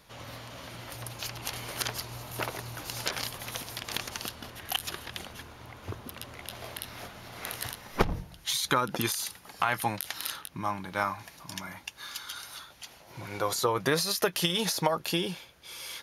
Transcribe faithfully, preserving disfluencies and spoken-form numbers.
Just got this iPhone mounted down on my window. So this is the key, smart key.